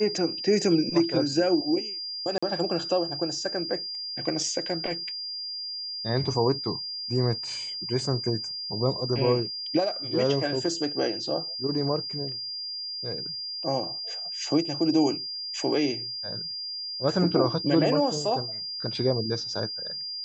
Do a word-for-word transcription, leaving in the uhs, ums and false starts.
تيتم تيتم ليكرز وانا وانا ممكن نختار. احنا كنا السكند باك احنا كنا السكند باك يعني انتوا فوتوا دي ماتش جيسون تيتم وبام اديباي. لا لا ماتش كان الفيرست باك باين صح. يوري ماركنن اه فوتنا كل دول فوق ايه مثلا. انتوا لو اخدتوا كان كانش جامد لسه ساعتها يعني.